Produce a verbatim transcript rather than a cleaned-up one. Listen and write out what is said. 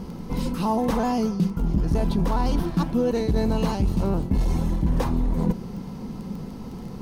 Alright, is that your wife? I put it in a life, uh